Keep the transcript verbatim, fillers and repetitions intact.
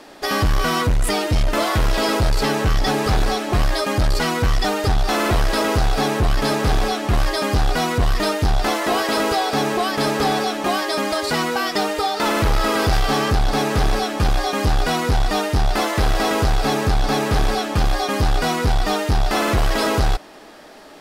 Sem vergonha, eu tô chapada, eu tô loucona, eu tô chapada, eu tô loucona, eu tô loucona, eu tô loucona, eu tô loucona, eu tô loucona, eu tô loucona, eu tô loucona, eu tô chapada, eu tô loucona.